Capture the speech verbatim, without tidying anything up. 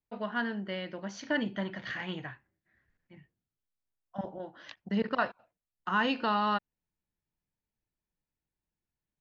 하려고 하는데 너가 시간이 있다니까 다행이다. 네. 어, 어. 내가 아이가